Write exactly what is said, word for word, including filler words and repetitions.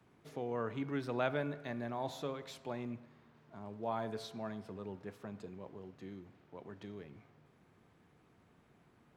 for Hebrews eleven, and then also explain uh, why this morning's a little different and what we'll do, what we're doing.